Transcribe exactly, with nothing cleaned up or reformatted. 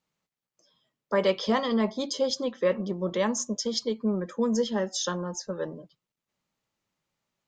Bei der Kernenergietechnik werden die modernsten Techniken mit hohen Sicherheitsstandards verwendet.